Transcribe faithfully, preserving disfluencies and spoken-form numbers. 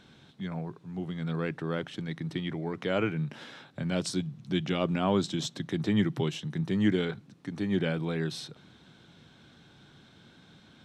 you know, moving in the right direction. They continue to work at it, and and that's the the job now, is just to continue to push and continue to continue to add layers.